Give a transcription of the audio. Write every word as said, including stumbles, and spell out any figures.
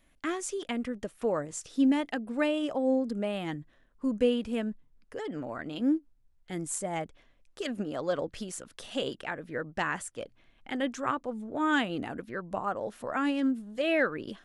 As he entered the forest, he met a gray old man, who bade him good morning, and said, "Give me a little piece of cake out of your basket, and a drop of wine out of your bottle, for I am very